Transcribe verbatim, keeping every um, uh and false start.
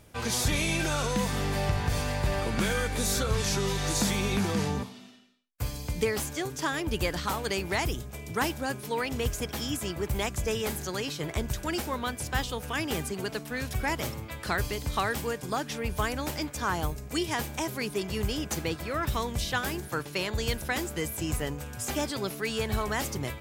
Casino, America's Social Casino. There's still time to get holiday ready. Right Rug Flooring makes it easy with next day installation and twenty-four month special financing with approved credit. Carpet, hardwood, luxury vinyl, and tile. We have everything you need to make your home shine for family and friends this season. Schedule a free in-home estimate